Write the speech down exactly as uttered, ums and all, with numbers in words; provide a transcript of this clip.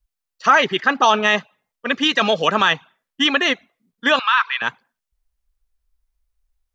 ใช่ผิดขั้นตอนไงเพราะนั้นพี่จะโมโหทำไมพี่ไม่ได้เรื่องมากเลยนะ